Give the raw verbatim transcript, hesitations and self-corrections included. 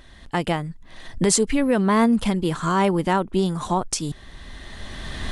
Again, the superior man can be high without being haughty.